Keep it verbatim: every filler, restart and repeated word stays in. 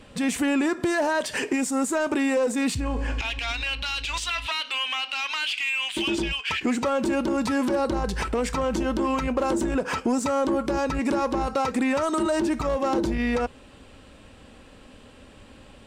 Diz Felipe Ret, isso sempre existiu. A caneta de um safado mata mais que um fuzil. E os bandidos de verdade tão escondidos em Brasília, usando terno e gravata, criando lei de covardia.